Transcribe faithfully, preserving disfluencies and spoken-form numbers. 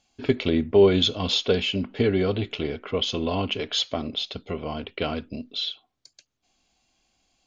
Typically, buoys are stationed periodically across a large expanse to provide guidance.